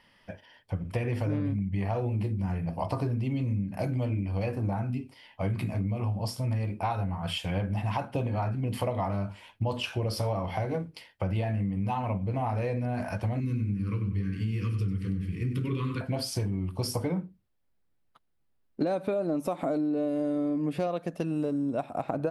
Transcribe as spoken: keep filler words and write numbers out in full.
فبالتالي فده امم. بي- بيهون جدا علينا. فاعتقد ان دي من اجمل الهوايات اللي عندي، او يمكن اجملهم اصلا، هي القعده مع الشباب، ان احنا حتى نبقى قاعدين بنتفرج على ماتش كوره سوا او حاجه. فدي يعني من نعم ربنا عليا، ان انا اتمنى ان يا رب يعني ايه افضل مكمل فيه. انت برضو عندك نفس القصه كده؟ لا فعلا صح، ال- مشاركة ال- الأحداث